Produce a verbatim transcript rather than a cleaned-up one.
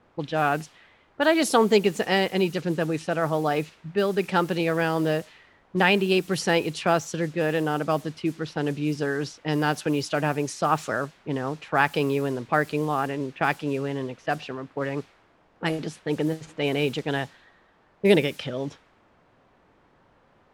jobs. But I just don't think it's a- any different than we've said our whole life. Build a company around the ninety-eight percent you trust that are good and not about the two percent abusers. And that's when you start having software, you know, tracking you in the parking lot and tracking you in an exception reporting. I just think in this day and age, you're gonna you're gonna get killed.